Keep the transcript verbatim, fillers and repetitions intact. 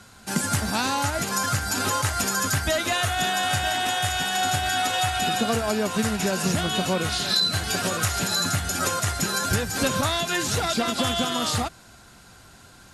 های بگره افتخار آلیا فیلم جزیم افتخارش افتخارش افتخار شادمان